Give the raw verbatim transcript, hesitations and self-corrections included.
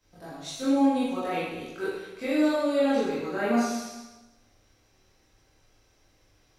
質問に答えていく キューアンドエー ラジオでございます。